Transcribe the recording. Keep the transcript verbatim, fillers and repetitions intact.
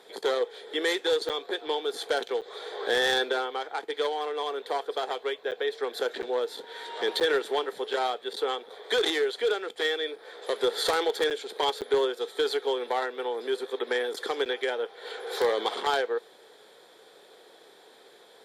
So you made those um, pit moments special, and um, I, I could go on and on and talk about how great that bass drum section was. And tenors, wonderful job. Just um, good ears, good understanding of the simultaneous responsibilities of physical, environmental, and musical demands coming together for a high